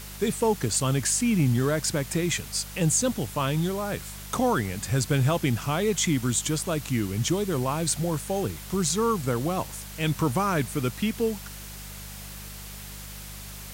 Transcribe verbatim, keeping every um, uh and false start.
They focus on exceeding your expectations and simplifying your life. Corient has been helping high achievers just like you enjoy their lives more fully, preserve their wealth, and provide for the people